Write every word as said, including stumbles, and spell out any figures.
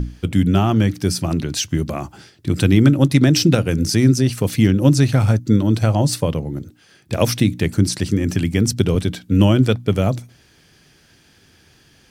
Dynamik des Wandels spürbar. Die Unternehmen und die Menschen darin sehen sich vor vielen Unsicherheiten und Herausforderungen. Der Aufstieg der künstlichen Intelligenz bedeutet neuen Wettbewerb,